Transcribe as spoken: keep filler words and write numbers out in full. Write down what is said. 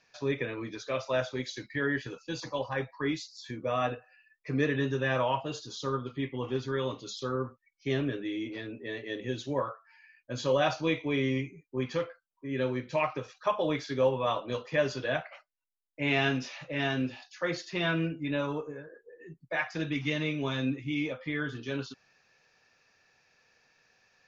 week, and we discussed last week, superior to the physical high priests who God committed into that office to serve the people of Israel and to serve him in the in, in, in his work. And so last week we we took, you know, we talked a couple weeks ago about Melchizedek and and traced him, you know, back to the beginning when he appears in Genesis